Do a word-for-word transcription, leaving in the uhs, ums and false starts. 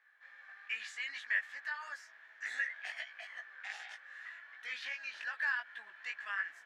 Ich sehe nicht mehr fit aus? Dich häng ich locker ab, du Dickwanz.